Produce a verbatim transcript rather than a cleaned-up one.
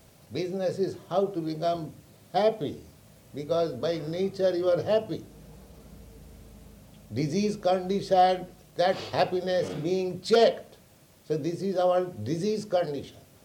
Business is how to become happy, because by nature you are happy. Disease condition, that happiness being checked. So this is our disease condition.